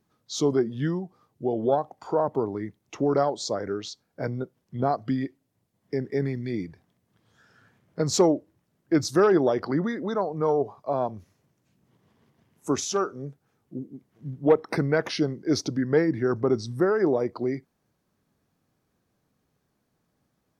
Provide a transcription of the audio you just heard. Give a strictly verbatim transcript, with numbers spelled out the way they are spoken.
so that you will walk properly toward outsiders and not be in any need. And so it's very likely, we, we don't know um, for certain what connection is to be made here, but it's very likely